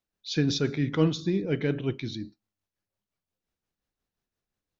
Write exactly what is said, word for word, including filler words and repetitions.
sense que hi consti aquest requisit.